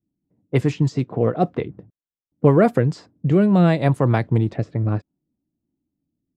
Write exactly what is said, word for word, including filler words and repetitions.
Efficiency Core Update. For reference, during my M four Mac Mini testing last